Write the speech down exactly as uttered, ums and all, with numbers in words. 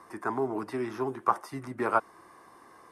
Il était un membre dirigeant du Parti libéral.